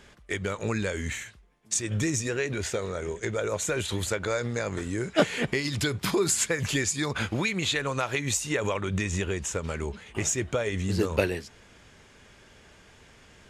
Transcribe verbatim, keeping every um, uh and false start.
eh bien, on l'a eu. C'est Désiré de Saint-Malo. Et bien alors ça, je trouve ça quand même merveilleux. Et il te pose cette question. Oui, Michel, on a réussi à avoir le Désiré de Saint-Malo. Et c'est pas évident. Vous êtes balèze.